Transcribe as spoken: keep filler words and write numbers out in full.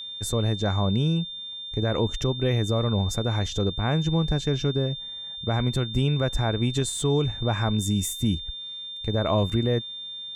صلح جهانی که در اکتبر هزار و نهصد و هشتاد و پنج منتشر شده و همینطور دین و ترویج صلح و همزیستی که در آوریل